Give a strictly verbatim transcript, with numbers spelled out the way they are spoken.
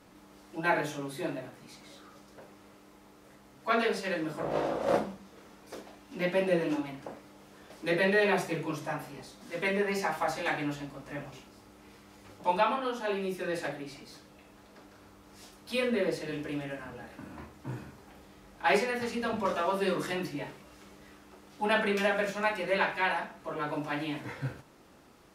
una resolución de la crisis. ¿Cuál debe ser el mejor protocolo? Depende del momento, depende de las circunstancias, depende de esa fase en la que nos encontremos. Pongámonos al inicio de esa crisis. ¿Quién debe ser el primero en hablar? Ahí se necesita un portavoz de urgencia, una primera persona que dé la cara por la compañía.